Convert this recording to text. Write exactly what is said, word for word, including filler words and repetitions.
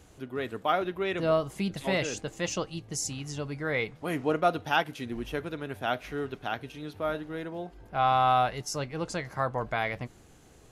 Degrade. They're biodegradable. They'll feed the fish. The fish will eat the seeds. It'll be great. Wait, what about the packaging? Did we check with the manufacturer if the packaging is biodegradable? Uh, it's like, it looks like a cardboard bag, I think.